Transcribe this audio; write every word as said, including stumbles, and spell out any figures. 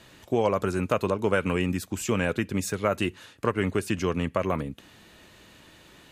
Scuola presentato dal governo e in discussione a ritmi serrati proprio in questi giorni in Parlamento.